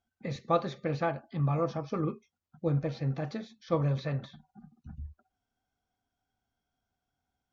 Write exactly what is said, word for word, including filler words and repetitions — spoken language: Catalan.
Es pot expressar en valors absoluts o en percentatges sobre el cens.